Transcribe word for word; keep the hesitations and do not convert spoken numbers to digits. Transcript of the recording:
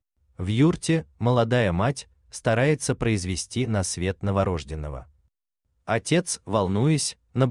В юрте молодая мать старается произвести на свет новорожденного. Отец, волнуясь,